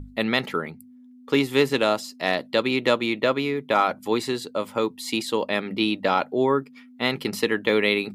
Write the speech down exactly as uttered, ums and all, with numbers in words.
and mentoring, please visit us at w w w dot voices of hope cecil m d dot org and consider donating